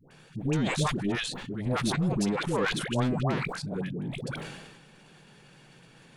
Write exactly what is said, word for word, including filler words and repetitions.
During stoppages, we can have small team of forest which need brakes and then we need to